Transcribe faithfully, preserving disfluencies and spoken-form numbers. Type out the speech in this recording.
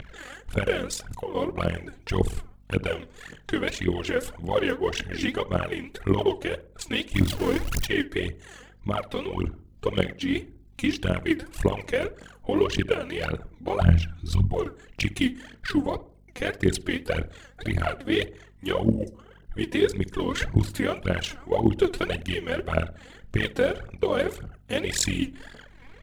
Ferenc, Columbine, Csoff, Edem, Kövesi József, Varjagos, Zsiga Bálint, Loloke, Snake Hills Boy, cé pé, Márton úr, Tomek G, Kis Dávid, Flanker, Holosi Dániel, Balázs, Zobor, Csiki, Suva, Kertész Péter, Richard V, Nyau, Vitéz Miklós, Huszti András, Vault ötvenegy Gamer Bar, Péter, Daev, N E C,